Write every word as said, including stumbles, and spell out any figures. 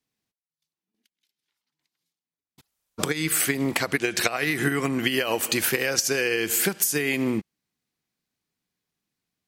Brief in Kapitel drei hören wir auf die Verse vierzehn